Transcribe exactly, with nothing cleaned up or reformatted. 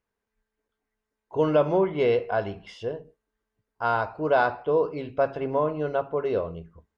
Con la moglie Alix ha curato il patrimonio napoleonico.